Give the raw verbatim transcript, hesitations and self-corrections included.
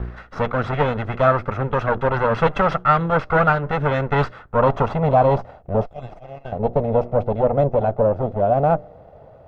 Se consigue identificar a los presuntos autores de los hechos, ambos con antecedentes por hechos similares, los cuales fueron detenidos posteriormente. La Colaboración Ciudadana